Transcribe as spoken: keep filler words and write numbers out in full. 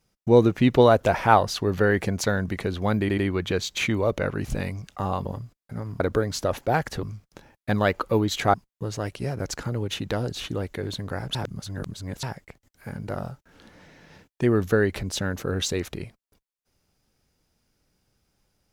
Well, the people at the house were very concerned because one day they would just chew up everything. Um, and I'm going to bring stuff back to them. And like always try was like, yeah, that's kind of what she does. She like goes and grabs him and gets back. And uh, they were very concerned for her safety.